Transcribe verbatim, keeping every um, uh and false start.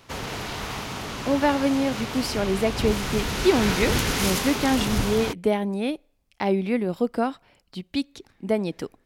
On va revenir du coup sur les actualités qui ont eu lieu. Donc le quinze juillet dernier a eu lieu le record du pic d'Agneto.